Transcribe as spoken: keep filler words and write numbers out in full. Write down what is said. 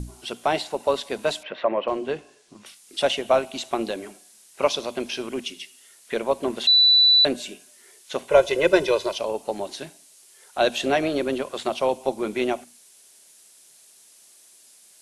że państwo polskie wesprze samorządy w czasie walki z pandemią. Proszę zatem przywrócić pierwotną wysokość subwencji, co wprawdzie nie będzie oznaczało pomocy, ale przynajmniej nie będzie oznaczało pogłębienia